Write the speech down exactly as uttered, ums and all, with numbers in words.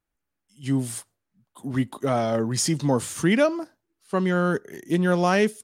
you've re- uh, received more freedom from your in your life,